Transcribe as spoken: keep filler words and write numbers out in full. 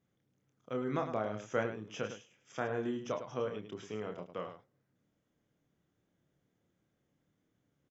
A remark by a friend in church finally jolted her into seeing a doctor